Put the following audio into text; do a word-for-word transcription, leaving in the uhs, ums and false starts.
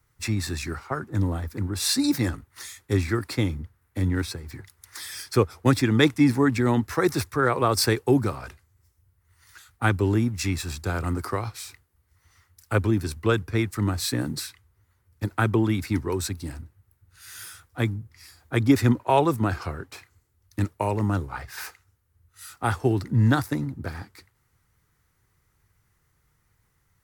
Jesus your heart and life and receive him as your King and your Savior. So I want you to make these words your own. Pray this prayer out loud. Say, oh God, I believe Jesus died on the cross. I believe his blood paid for my sins, and I believe he rose again. I, I give him all of my heart and all of my life. I hold nothing back.